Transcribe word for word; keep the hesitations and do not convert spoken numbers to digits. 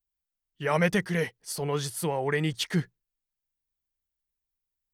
やめてくれ、その術は俺に効く。